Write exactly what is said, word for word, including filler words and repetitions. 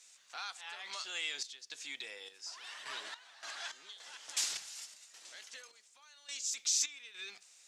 After Actually, it was just a few days. Until we finally succeeded in